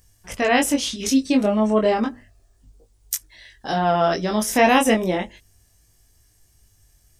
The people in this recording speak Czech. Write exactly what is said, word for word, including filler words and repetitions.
které se šíří tím vlnovodem uh, ionosféra Země.